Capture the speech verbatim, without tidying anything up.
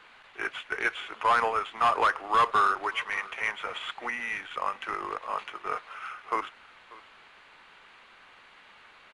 It's, it's vinyl is not like rubber, which maintains a squeeze onto onto the host